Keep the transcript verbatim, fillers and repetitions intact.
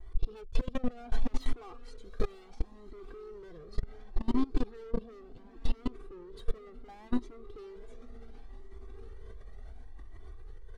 He had taken off his flocks to graze in the green meadows, leaving behind him entertaining fields full of lambs and kids,